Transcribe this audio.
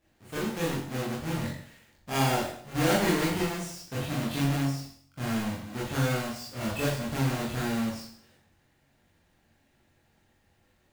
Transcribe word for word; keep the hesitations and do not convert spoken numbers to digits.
Uh, DeAndre Wiggins, excuse me, Jenkins, um, returns, uh, Justin Cleveland returns.